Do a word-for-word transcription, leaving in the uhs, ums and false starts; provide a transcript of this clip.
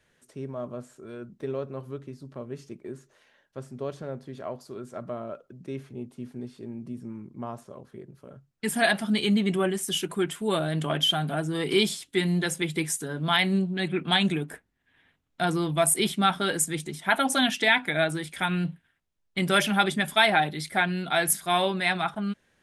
Thema, was äh, den Leuten auch wirklich super wichtig ist, was in Deutschland natürlich auch so ist, aber definitiv nicht in diesem Maße auf jeden Fall. Ist halt einfach eine individualistische Kultur in Deutschland. Also ich bin das Wichtigste, mein, mein Glück. Also was ich mache, ist wichtig. Hat auch seine Stärke. Also ich kann, in Deutschland habe ich mehr Freiheit. Ich kann als Frau mehr machen.